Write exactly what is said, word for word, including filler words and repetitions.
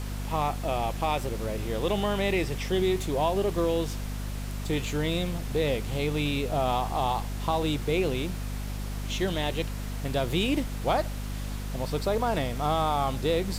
po uh, positive right here. Little Mermaid is a tribute to all little girls to dream big. Haley, uh, uh, Holly Bailey, Sheer Magic, and David, what? Almost looks like my name. Um, Diggs,